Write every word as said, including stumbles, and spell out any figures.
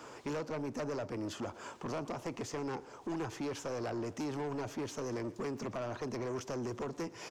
y la otra mitad de la península. Por tanto, hace que sea una, una fiesta del atletismo, una fiesta del encuentro para la gente que le gusta el deporte.